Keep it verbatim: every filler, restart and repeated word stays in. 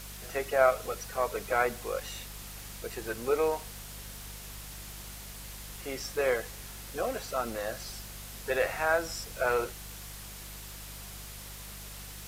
and take out what's called a guide bush, which is a little piece there. Notice on this that it has a